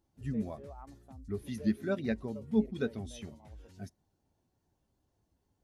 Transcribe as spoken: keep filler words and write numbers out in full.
du mois. L'Office des fleurs y accorde beaucoup d'attention.